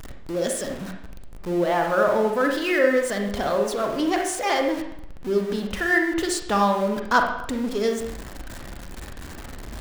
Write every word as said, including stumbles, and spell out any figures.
Listen, whoever overhears and tells what we have said will be turned to stone up to his